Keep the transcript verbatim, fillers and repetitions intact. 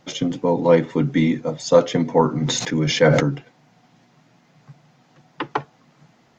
questions about life would be of such importance to a shepherd.